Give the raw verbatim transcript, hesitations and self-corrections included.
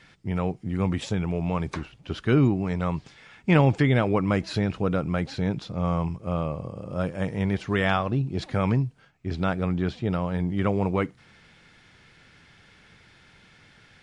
you know, you're going to be sending more money to to school, and um, you know, figuring out what makes sense, what doesn't make sense. Um, uh, and it's reality is coming. It's not going to just, you know, and you don't want to wait.